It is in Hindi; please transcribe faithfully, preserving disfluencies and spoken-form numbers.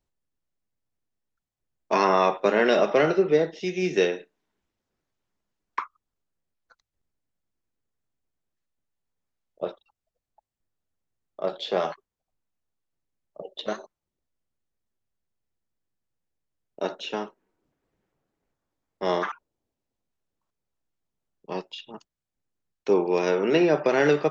हाँ, अपहरण अपहरण तो वेब सीरीज है। अ- अच्छा। अच्छा। अच्छा। हाँ। अच्छा। तो वो है नहीं, अपहरण का